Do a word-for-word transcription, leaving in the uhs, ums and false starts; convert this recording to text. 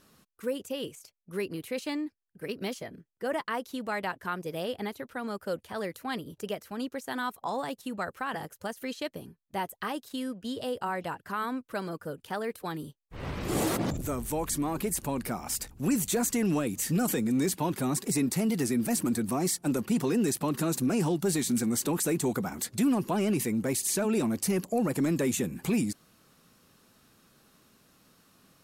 Great taste, great nutrition, great mission. Go to I Q bar dot com today and enter promo code Keller twenty to get twenty percent off all I Q Bar products plus free shipping. That's I Q bar dot com, promo code Keller twenty. The Vox Markets Podcast with Justin Waite. Nothing in this podcast is intended as investment advice, and the people in this podcast may hold positions in the stocks they talk about. Do not buy anything based solely on a tip or recommendation. Please.